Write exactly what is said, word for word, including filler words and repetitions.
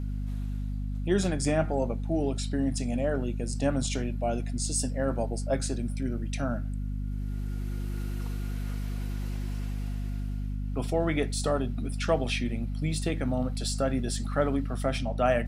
Here's an example of a pool experiencing an air leak as demonstrated by the consistent air bubbles exiting through the return. Before we get started with troubleshooting, please take a moment to study this incredibly professional diagram.